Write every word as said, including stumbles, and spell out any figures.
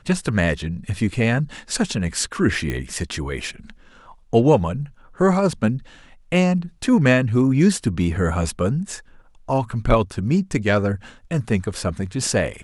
Just imagine, if you can, such an excruciating situation. A woman, her husband, and two men who used to be her husbands, all compelled to meet together and think of something to say.